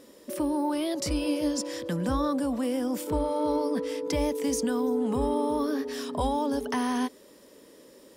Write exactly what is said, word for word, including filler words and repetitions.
For when tears no longer will fall, death is no more. All of our